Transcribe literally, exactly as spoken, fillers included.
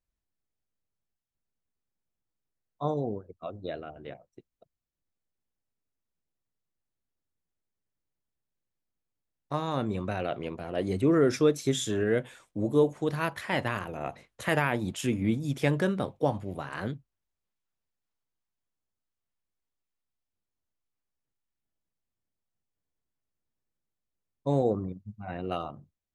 哦，了解了，了解。啊，明白了，明白了。也就是说，其实吴哥窟它太大了，太大以至于一天根本逛不完。哦，明白了。